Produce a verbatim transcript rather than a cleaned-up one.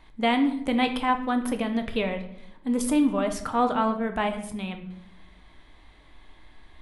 Then the nightcap once again appeared, and the same voice called Oliver by his name.